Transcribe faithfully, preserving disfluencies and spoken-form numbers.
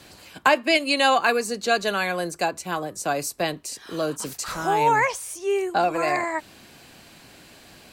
I've been, you know, I was a judge on Ireland's Got Talent, so I spent loads of time. Of course you over were. There.